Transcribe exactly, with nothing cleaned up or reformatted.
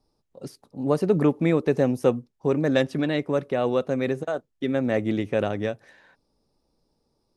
उस- वैसे तो ग्रुप में ही होते थे हम सब, और मैं लंच में ना एक बार क्या हुआ था मेरे साथ कि मैं मैगी लेकर आ गया।